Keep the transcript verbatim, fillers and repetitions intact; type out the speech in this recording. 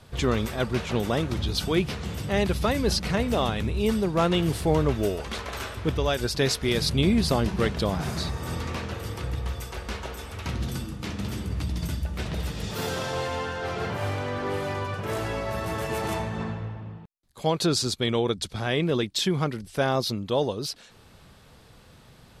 during Aboriginal Languages Week, and a famous canine in the running for an award. With the latest S B S News, I'm Greg Dyett. Qantas has been ordered to pay nearly two hundred thousand dollars